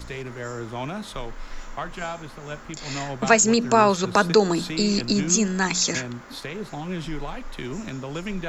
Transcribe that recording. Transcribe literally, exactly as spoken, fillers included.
Возьми паузу, подумай и иди нахер.